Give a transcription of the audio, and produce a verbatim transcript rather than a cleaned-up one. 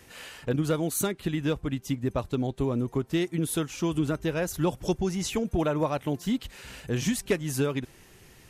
Nous avons cinq leaders politiques départementaux à nos côtés. Une seule chose nous intéresse, leurs propositions pour la Loire-Atlantique. Jusqu'à dix heures,